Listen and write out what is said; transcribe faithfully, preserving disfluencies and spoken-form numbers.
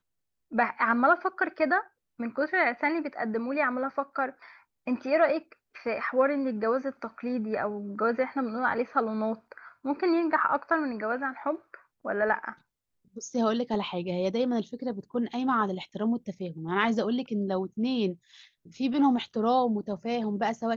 بح- عماله افكر كده من كتر العرسان اللي بتقدموا لي، عماله افكر انت ايه رايك في حوار ان الجواز التقليدي او الجواز اللي احنا بنقول عليه صالونات ممكن ينجح اكتر من الجواز عن حب ولا لا؟ بصي هقول لك على حاجه، هي دايما الفكره بتكون قايمه على الاحترام والتفاهم. انا عايزه اقول لك ان لو اتنين في بينهم احترام وتفاهم بقى، سواء